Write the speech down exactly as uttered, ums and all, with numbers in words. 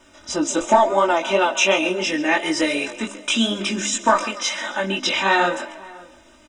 Since the front one I cannot change, and that is a fifteen two sprocket, I need to have